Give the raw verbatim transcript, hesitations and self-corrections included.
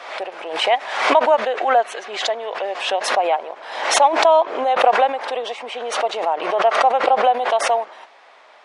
w gruncie mogłaby ulec zniszczeniu przy odswajaniu. Są to problemy, których żeśmy się nie spodziewali. Dodatkowe problemy to są